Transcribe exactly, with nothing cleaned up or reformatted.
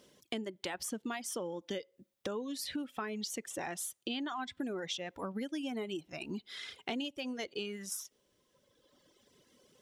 in the depths of my soul that those who find success in entrepreneurship, or really in anything, anything that is